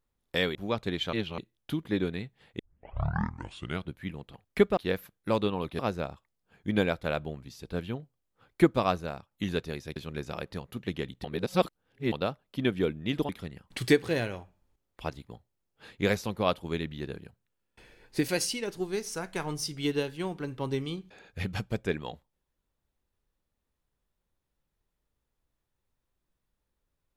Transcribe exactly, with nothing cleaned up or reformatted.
Eh oui, pouvoir télécharger toutes les données et le mercenaire depuis longtemps. Que par Kiev, leur donnant l'occasion par hasard. Une alerte à la bombe vise cet avion. Que par hasard, ils atterrissent à l'occasion de les arrêter en toute légalité en Médassar et mandat qui ne violent ni le droit ukrainien. Tout est prêt alors. Pratiquement. Il reste encore à trouver les billets d'avion. C'est facile à trouver ça, quarante-six billets d'avion en pleine pandémie? Eh ben pas tellement.